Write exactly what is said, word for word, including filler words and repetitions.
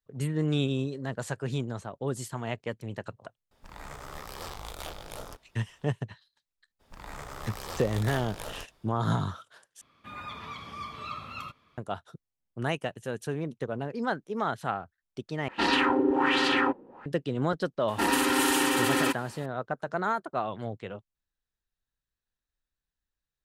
ディズニーなんか作品のさ、王子様役やってみたかった。そうやな。まあ。なんか、ないか、ちょ、ちょ、見るっていうか、なんか今、今はさ、できない。その時にもうちょっと、楽しみが分かったかなとか思うけど。